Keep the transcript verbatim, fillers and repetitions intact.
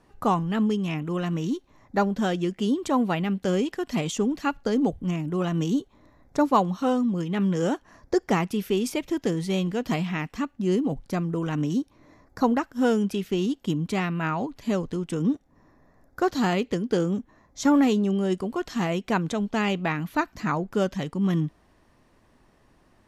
còn năm mươi nghìn đô la Mỹ, đồng thời dự kiến trong vài năm tới có thể xuống thấp tới một nghìn đô la Mỹ. Trong vòng hơn mười năm nữa, tất cả chi phí xếp thứ tự gen có thể hạ thấp dưới một trăm đô la Mỹ, không đắt hơn chi phí kiểm tra máu theo tiêu chuẩn. Có thể tưởng tượng, sau này nhiều người cũng có thể cầm trong tay bản phác thảo cơ thể của mình.